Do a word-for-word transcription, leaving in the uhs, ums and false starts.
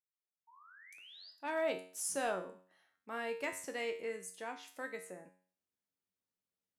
All right, so my guest today is Josh Ferguson.